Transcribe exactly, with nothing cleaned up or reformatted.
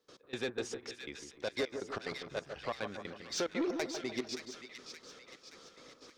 is in the sixties. That's the prime name. So if you would like to begin...